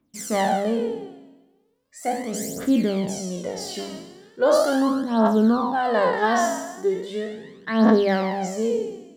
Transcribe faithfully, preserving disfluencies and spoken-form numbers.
cerner cet esprit d'intimidation. Lorsque nous parvenons par la grâce de Dieu à réaliser